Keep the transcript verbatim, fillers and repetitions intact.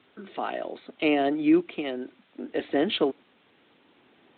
files, and you can essentially